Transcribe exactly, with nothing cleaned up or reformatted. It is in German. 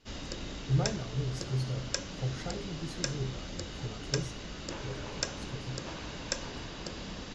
In meinen Augen ist Gustav vom Scheitern bis zur Sünde ein Naturist, der